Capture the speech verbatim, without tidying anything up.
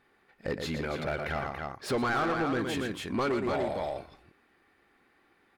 at gmail dot com. So my honorable mention, Moneyball.